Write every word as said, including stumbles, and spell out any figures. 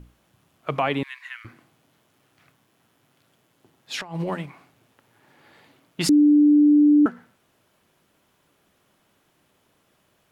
abiding in him. Strong warning. You see,